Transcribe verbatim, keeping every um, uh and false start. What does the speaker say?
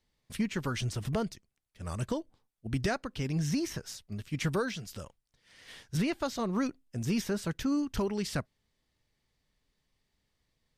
future versions of Ubuntu. Canonical will be deprecating ZSys in the future versions, though. Z F S on root and ZSys are two totally separate.